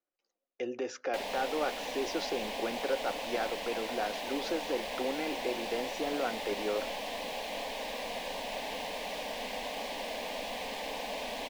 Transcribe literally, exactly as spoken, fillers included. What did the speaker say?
El descartado acceso se encuentra tapiado, pero las luces del túnel evidencian lo anterior.